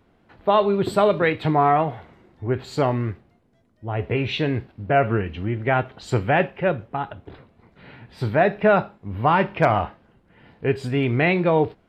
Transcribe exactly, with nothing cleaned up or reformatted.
Thought we would celebrate tomorrow with some libation beverage. We've got Svedka, Svedka vodka. It's the mango